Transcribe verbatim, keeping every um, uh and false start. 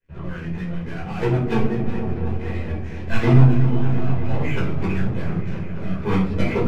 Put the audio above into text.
or anything like that. I have built into this game, and I even uh, Paul showed the picture there, uh, for special